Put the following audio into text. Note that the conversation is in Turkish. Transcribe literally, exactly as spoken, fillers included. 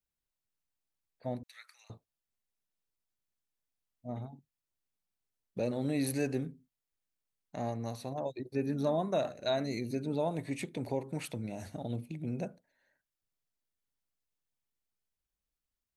Count Dracula. Aha. Ben onu izledim. Ondan sonra o izlediğim zaman da yani izlediğim zaman da küçüktüm, korkmuştum yani onun filminden.